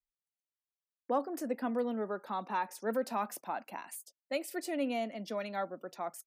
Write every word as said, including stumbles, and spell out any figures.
Welcome to the Cumberland River Compact's River Talks podcast. Thanks for tuning in and joining our River Talks